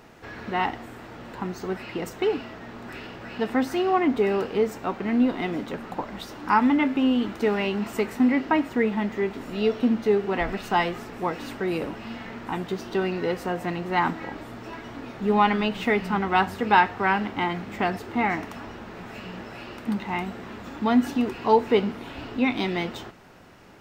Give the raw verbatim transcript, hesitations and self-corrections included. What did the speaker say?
that comes with P S P. The first thing you want to do is open a new image, of course. I'm going to be doing six hundred by three hundred. You can do whatever size works for you. I'm just doing this as an example. You want to make sure it's on a raster background and transparent. Okay. Once you open your image,